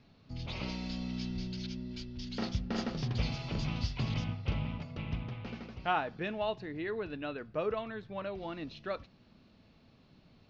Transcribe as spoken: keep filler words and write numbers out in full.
Hi, Ben Walter here with another Boat Owners one oh one instruction.